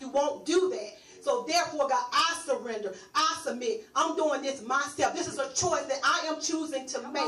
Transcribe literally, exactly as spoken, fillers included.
You won't do that. So therefore, God, I surrender. I submit. I'm doing this myself. This is a choice that I am choosing to make.